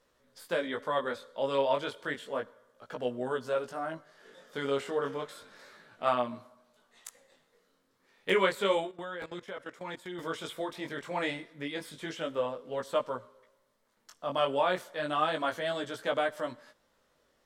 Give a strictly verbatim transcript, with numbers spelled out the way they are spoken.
steadier progress, although I'll just preach like a couple words at a time through those shorter books. Um, anyway, so we're in Luke chapter twenty-two, verses fourteen through twenty, the institution of the Lord's Supper. Uh, my wife and I and my family just got back from